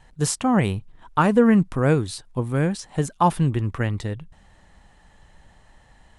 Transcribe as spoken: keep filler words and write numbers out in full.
The story, either in prose or verse, has often been printed.